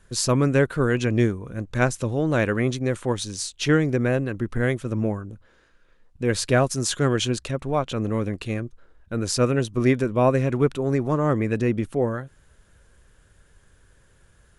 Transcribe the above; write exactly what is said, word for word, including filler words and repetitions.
summoned their courage anew, and passed the whole night arranging their forces, cheering the men, and preparing for the morn. Their scouts and skirmishers kept watch on the northern camp, and the Southerners believed that while they had whipped only one army the day before,